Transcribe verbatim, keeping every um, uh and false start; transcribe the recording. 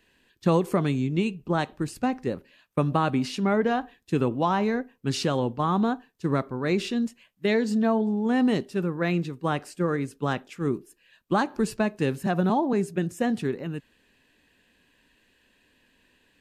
Told from a unique Black perspective, from Bobby Shmurda to The Wire, Michelle Obama to reparations, there's no limit to the range of Black stories, Black truths. Black perspectives haven't always been centered in the